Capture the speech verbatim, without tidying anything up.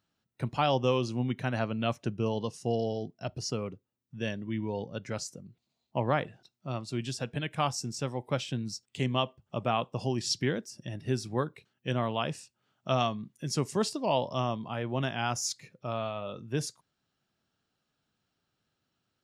compile those. And when we kind of have enough to build a full episode, then we will address them. All right. Um, so we just had Pentecost, and several questions came up about the Holy Spirit and his work in our life. Um, and so first of all, um, I want to ask uh, this